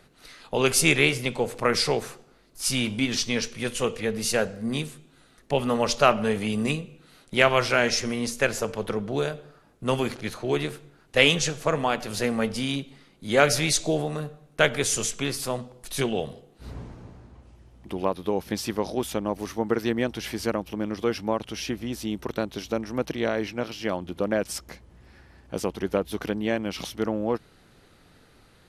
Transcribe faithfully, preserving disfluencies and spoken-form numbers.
Олексій Резніков пройшов ці більш ніж п'ятсот п'ятдесят днів повномасштабної війни. Я вважаю, що міністерство потребує нових підходів та інших форматів взаємодії як з військовими, так і з суспільством в цілому. Do lado da ofensiva russa, novos bombardeamentos fizeram pelo menos dois mortos civis e importantes danos materiais na região de Donetsk. As autoridades ucranianas receberam hoje